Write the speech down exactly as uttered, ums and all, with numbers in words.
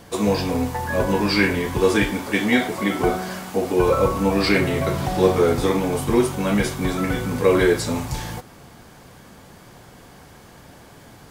Возможно обнаружение подозрительных предметов, либо об обнаружении, как предполагает, взрывного устройства на место незамедлительно направляется